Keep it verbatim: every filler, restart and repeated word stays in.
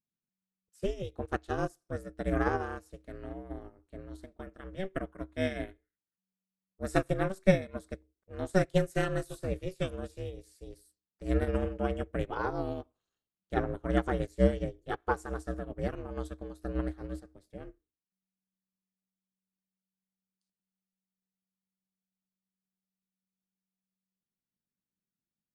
Sí, con fachadas pues deterioradas y que no, que no se encuentran bien, pero creo que pues al final los que, los que, no sé de quién sean esos edificios, no sé si, si tienen un dueño privado que a lo mejor ya falleció y ya, ya pasan a ser de gobierno, no sé cómo están manejando esa cuestión.